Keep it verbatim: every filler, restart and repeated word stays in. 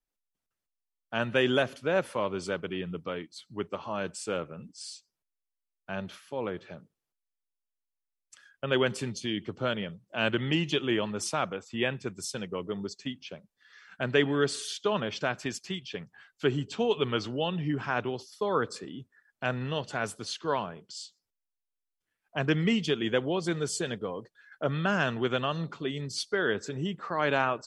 And they left their father Zebedee in the boat with the hired servants and followed him. And they went into Capernaum. And immediately on the Sabbath, he entered the synagogue and was teaching. And they were astonished at his teaching, for he taught them as one who had authority and not as the scribes. And immediately there was in the synagogue a man with an unclean spirit, and he cried out,